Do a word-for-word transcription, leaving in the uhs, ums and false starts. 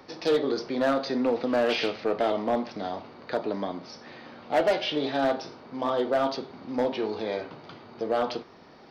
This cable has been out in North America for about a month now, a couple of months. I've actually had my router module here, the router